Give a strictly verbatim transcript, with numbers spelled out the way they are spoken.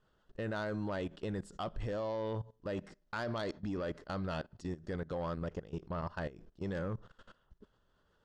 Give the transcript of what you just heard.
and I'm like, and it's uphill, like I might be like, I'm not gonna go on like an eight mile hike, you know.